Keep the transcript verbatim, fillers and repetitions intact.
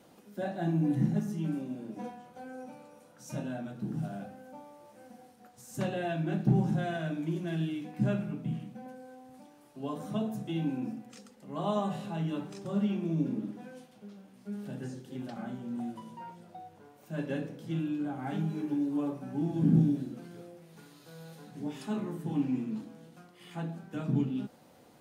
فأنهزم سلامتها سلامتها من الكرب وخطب راح يضطرم فدتك العين فدتك العين والروح وحرف حده